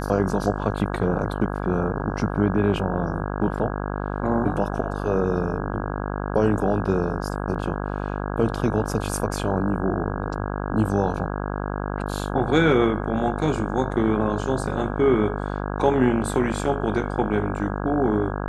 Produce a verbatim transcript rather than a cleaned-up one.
par exemple, on pratique euh, un truc euh, où tu peux aider les gens euh, tout le temps. Mais Mhm. par contre, euh, pas une grande, euh, c'est-à-dire pas une très grande satisfaction au niveau, euh, niveau argent. En vrai, euh, pour mon cas, je vois que l'argent, c'est un peu euh, comme une solution pour des problèmes. Du coup, euh,